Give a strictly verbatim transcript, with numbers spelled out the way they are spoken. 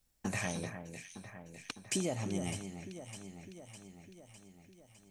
ไทยพี่จะทำยังไง